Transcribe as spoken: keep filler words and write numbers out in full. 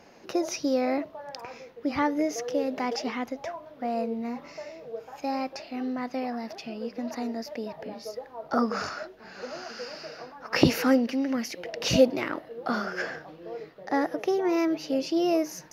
Kids here, we have this kid that she had a twin, that her mother left her. You can sign those papers. Oh. Okay, fine, give me my stupid kid now. Oh. Uh, okay, ma'am, here she is.